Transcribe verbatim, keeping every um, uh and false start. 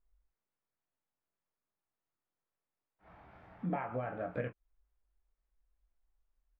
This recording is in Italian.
Ma guarda, per